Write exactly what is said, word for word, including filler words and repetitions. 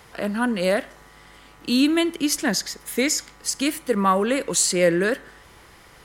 en hann er: ímynd íslensks fisk skiptir máli og selur